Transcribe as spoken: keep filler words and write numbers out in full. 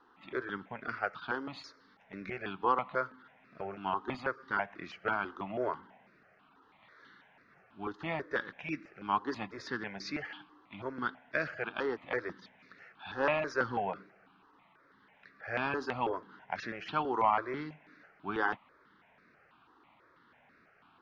يقدر يكون أحد خامس إنجيل البركة أو المعجزة بتاعت إشباع الجموع، وفيها تأكيد المعجزة دي السيد المسيح هم آخر آية اتقالت هذا هو هذا هو، عشان يشاوروا عليه ويعني